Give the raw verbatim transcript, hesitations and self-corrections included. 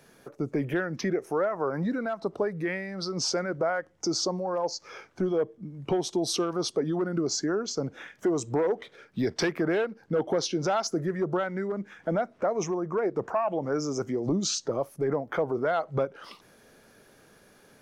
that they guaranteed it forever, and you didn't have to play games and send it back to somewhere else through the postal service, but you went into a Sears, and if it was broke, you take it in, no questions asked, they give you a brand new one, and that, that was really great. The problem is, is if you lose stuff, they don't cover that, but